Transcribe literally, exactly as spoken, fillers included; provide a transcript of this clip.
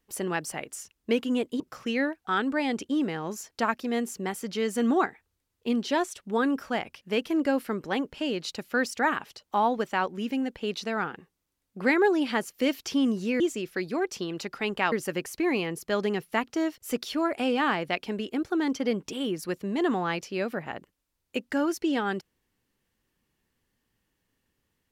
and websites, making it clear, on-brand emails, documents, messages, and more. In just one click, they can go from blank page to first draft, all without leaving the page they're on. Grammarly has fifteen years easy for your team to crank out years of experience building effective, secure A I that can be implemented in days with minimal I T overhead. It goes beyond